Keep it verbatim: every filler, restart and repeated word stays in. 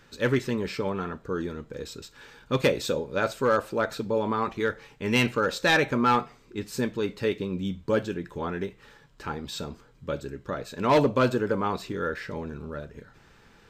Everything is shown on a per unit basis. Okay, so that's for our flexible amount here. And then for our static amount, it's simply taking the budgeted quantity times some budgeted price. And all the budgeted amounts here are shown in red here.